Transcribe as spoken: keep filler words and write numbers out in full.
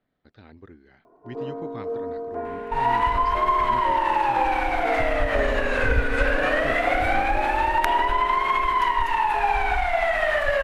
ทหารเรือวิทยุเพื่อความตระหนักรู้ข้อมูลข่าวสารความมั่นคงของชาติ